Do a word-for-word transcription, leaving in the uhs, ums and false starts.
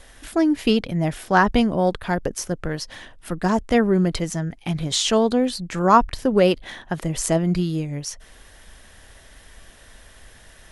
Shuffling feet in their flapping old carpet slippers forgot their rheumatism, and his shoulders dropped the weight of their seventy years.